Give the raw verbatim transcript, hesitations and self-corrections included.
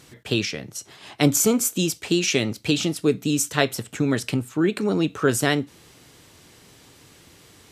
patients. And since these patients, patients with these types of tumors can frequently present